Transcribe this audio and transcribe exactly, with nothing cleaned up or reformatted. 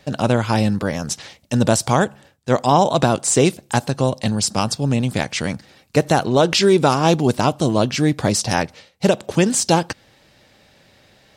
and other high-end brands. And the best part? They're all about safe, ethical, and responsible manufacturing. Get that luxury vibe without the luxury price tag. Hit up quince dot com.